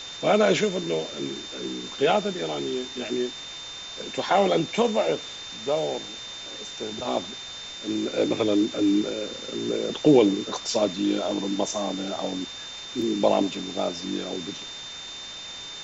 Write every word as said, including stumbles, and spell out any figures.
وأنا أشوف أنه القيادة الإيرانية يعني تحاول أن تضعف دور استهداف مثلا القوى الاقتصادية أو المصانع أو البرامج الغازية أو